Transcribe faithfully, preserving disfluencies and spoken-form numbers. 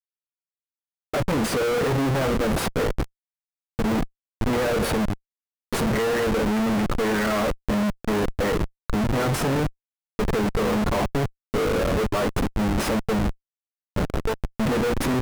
I think so. If we have enough space, we have some some area that we need to clear out into a greenhouse center because the coffee. So I would like to do something to get into